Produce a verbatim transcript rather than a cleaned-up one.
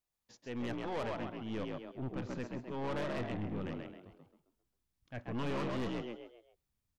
bestemmiatore di Dio, un persecutore ed un violento. Ecco, noi oggi